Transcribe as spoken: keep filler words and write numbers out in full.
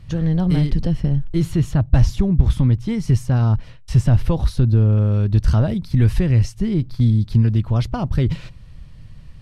Journée normale, et, tout à fait. Et c'est sa passion pour son métier, c'est sa, c'est sa force de, de travail qui le fait rester et qui, qui ne le décourage pas. Après,